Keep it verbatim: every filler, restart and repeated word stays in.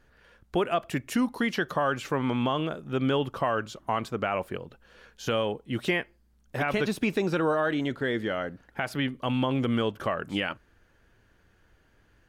Put up to two creature cards from among the milled cards onto the battlefield. So you can't have it can't the, just be things that are already in your graveyard. Has to be among the milled cards. Yeah.